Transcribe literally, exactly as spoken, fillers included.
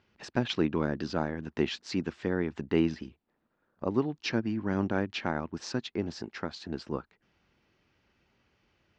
Especially do I desire that they should see the Fairy of the Daisy, a little chubby, round-eyed child with such innocent trust in his look.